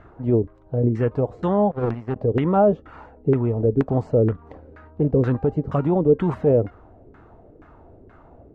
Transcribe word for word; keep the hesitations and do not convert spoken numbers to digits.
duo, réalisateur son, réalisateur image, et oui, on a deux consoles. Et dans une petite radio, on doit tout faire.